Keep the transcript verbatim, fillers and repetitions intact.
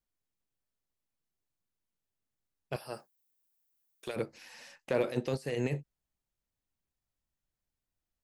Ajá, claro, claro. Entonces, en, e-